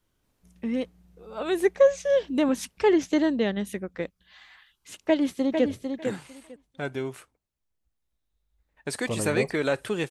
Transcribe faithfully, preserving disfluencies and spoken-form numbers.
え、うわ難しい。でもしっかりしてるんだよね、すごく。しっかりしてるけど。 Ah, de ouf. Est-ce que tu この savais よ、que la tour